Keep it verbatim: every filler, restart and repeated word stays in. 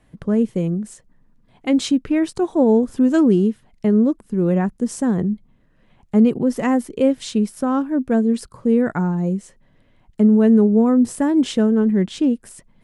playthings. And she pierced a hole through the leaf and looked through it at the sun, and it was as if she saw her brother's clear eyes, and when the warm sun shone on her cheeks,